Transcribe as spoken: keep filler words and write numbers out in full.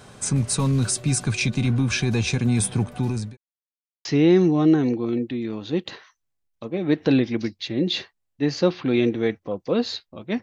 санкционных списков четыре бывшие дочерние структуры Сбер. Same one I'm going to use it, okay, with a little bit change. This is a fluent weight purpose, okay.